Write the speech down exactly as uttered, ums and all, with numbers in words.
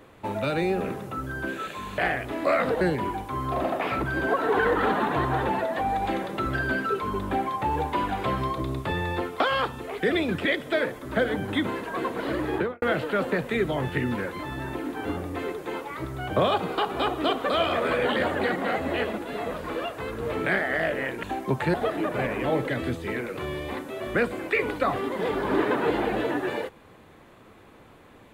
Daarin. Ah! En inkräktare! Herregud! Det var det värsta jag sett i barnfilmen. Nej, okej. Nej, jag orkar inte se den. Men stick då!